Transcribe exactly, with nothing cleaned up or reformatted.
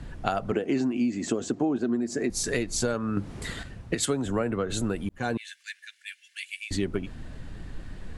uh, but it isn't easy. So I suppose, I mean, it's it's it's um, it swings and roundabouts, isn't it? You can use a claim company, it will make it easier, but you